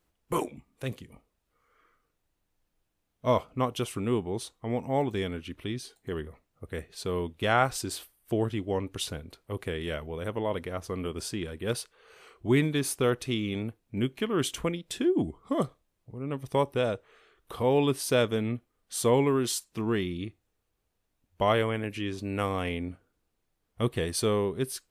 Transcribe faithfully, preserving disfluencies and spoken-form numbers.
Boom. Thank you. Oh, not just renewables. I want all of the energy, please. Here we go. Okay, so gas is forty-one percent. Okay, yeah, well, they have a lot of gas under the sea, I guess. Wind is thirteen. Nuclear is twenty-two. Huh. I would have never thought that. Coal is seven. Solar is three. Bioenergy is nine. Okay, so it's